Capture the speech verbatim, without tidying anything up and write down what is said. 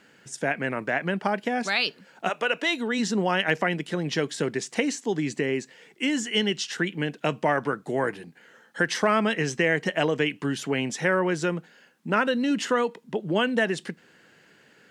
It's Fat Man on Batman podcast. Right. Uh, but a big reason why I find The Killing Joke so distasteful these days is in its treatment of Barbara Gordon. Her trauma is there to elevate Bruce Wayne's heroism. Not a new trope, but one that is... Pre-